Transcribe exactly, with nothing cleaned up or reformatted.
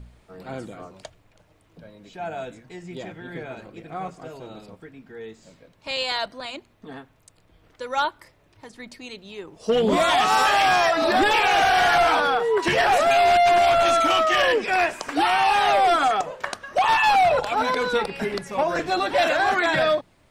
I died. Shout outs, Izzy yeah, Chavarria, Ethan oh, Costello, Brittany Grace. Okay. Hey, uh, Blaine. Yeah. The Rock has retweeted you. Holy yes! Yeah! Yeah! Yes! The Rock is cooking! Yes! Yeah! Woo! I'm gonna go take a pee and celebrate. Holy, look at it! There we go!